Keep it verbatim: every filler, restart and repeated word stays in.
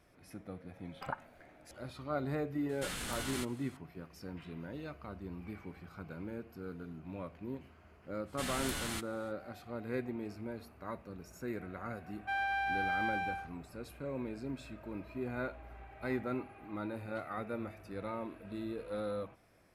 ستة وثلاثين جنيه. الأشغال هذه قاعدين نضيفوا في أقسام جامعية، قاعدين نضيفوا في خدمات للمواطنين. طبعا الأشغال هذه ما يلزمهاش تعطل السير العادي للعمل داخل المستشفى، وما يلزمش يكون فيها أيضا معناها عدم احترام ل